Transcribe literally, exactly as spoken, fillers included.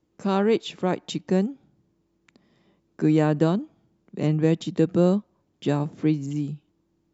Karaage Fried Chicken Gyudon and Vegetable Jalfrezi